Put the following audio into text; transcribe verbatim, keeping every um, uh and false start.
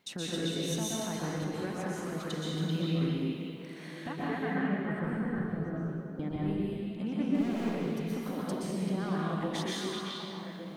Church is a self-titled progressive Christian community. Back then, and even then, it was difficult to pin down actually